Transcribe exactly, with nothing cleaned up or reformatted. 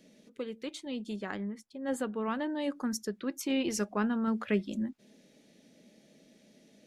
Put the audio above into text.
політичної діяльності, не забороненої Конституцією і законами України.